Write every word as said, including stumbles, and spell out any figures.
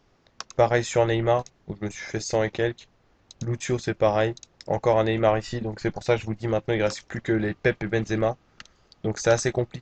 Pareil sur Neymar, où je me suis fait cent et quelques. Lucio, c'est pareil. Encore un Neymar ici, donc c'est pour ça que je vous dis maintenant il ne reste plus que les Pep et Benzema. Donc c'est assez compliqué